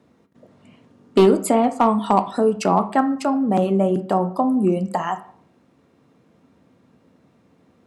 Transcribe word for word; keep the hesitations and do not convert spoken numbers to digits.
表姐放學去咗金鐘美利道公園打